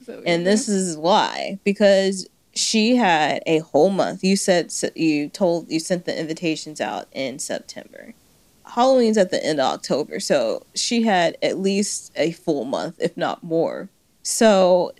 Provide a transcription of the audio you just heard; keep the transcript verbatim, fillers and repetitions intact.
So and this is why, because she had a whole month. You said you told you sent the invitations out in September. Halloween's at the end of October, so she had at least a full month, if not more. So